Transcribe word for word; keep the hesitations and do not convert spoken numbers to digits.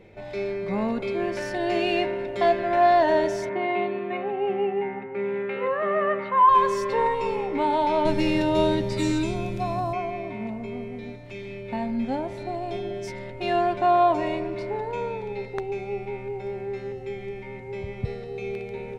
Go to sleep and rest in me. You just dream of your tomorrow and the things you're going to be.